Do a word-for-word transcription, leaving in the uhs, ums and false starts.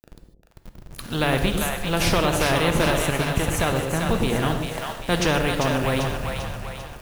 Levitz lasciò la serie per essere rimpiazzato a tempo pieno da Gerry Conway.